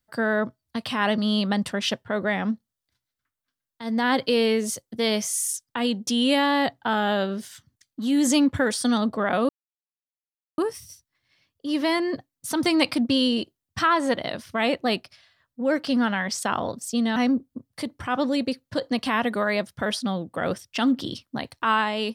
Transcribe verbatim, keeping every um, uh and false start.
Academy mentorship program. And that is this idea of using personal growth, even something that could be positive, right? Like working on ourselves. You know, I could probably be put in the category of personal growth junkie. Like I